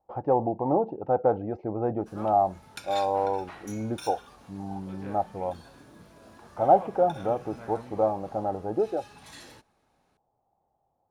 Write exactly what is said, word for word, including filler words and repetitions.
хотел бы упомянуть, это опять же, если вы зайдете на э, лицо нашего канальчика, да, то есть вот сюда на канале зайдете,